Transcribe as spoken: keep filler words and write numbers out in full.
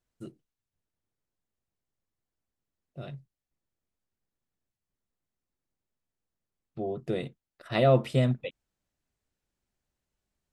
是，对，不对，还要偏北。